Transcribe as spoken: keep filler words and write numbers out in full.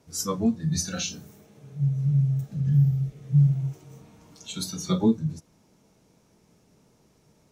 Свободы и бесстрашие. Чувство свободы, бесстрашие.